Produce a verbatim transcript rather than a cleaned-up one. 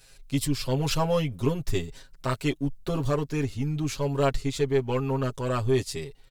কিছু সমসাময়িক গ্রন্থে তাঁকে উত্তর ভারতের হিন্দু সম্রাট হিসেবে বর্ণনা করা হয়েছে।